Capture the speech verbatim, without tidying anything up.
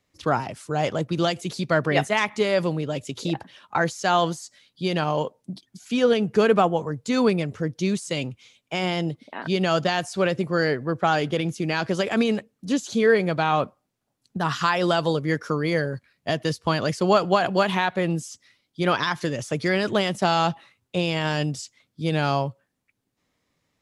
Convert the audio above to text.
thrive, right? Like we like to keep our brains yep. active, and we like to keep yeah. ourselves, you know, feeling good about what we're doing and producing. And, yeah. you know, that's what I think we're, we're probably getting to now. Cause like, I mean, just hearing about the high level of your career at this point, like, so what, what, what happens, you know, after this? Like you're in Atlanta and, you know,